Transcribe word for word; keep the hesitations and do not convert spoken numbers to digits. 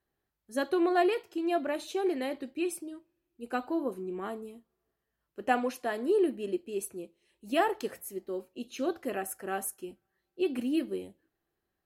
Зато малолетки не обращали на эту песню никакого внимания, потому что они любили песни ярких цветов и четкой раскраски, игривые,